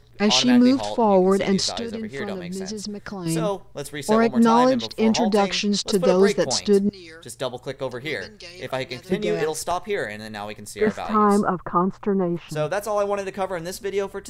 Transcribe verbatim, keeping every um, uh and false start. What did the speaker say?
As she moved forward and stood in front of Missus McLean, so, let's reset or acknowledged introductions halting, to those that stood near. Just double click over here. If I continue, it'll stop here, and then now we can see this our values. Time of consternation. So that's all I wanted to cover in this video for today.